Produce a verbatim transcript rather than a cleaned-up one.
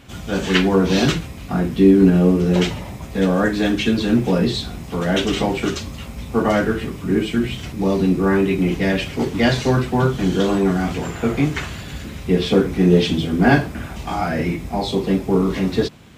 that we were then. I do know that there are exemptions in place for agriculture providers or producers, welding, grinding, and gas, gas torch work, and grilling or outdoor cooking, if certain conditions are met. I also think we're anticipating